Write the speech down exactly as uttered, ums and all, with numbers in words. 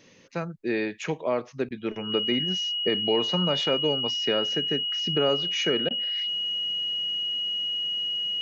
Zaten e, çok artıda bir durumda değiliz. E, borsanın aşağıda olması, siyaset etkisi birazcık şöyle.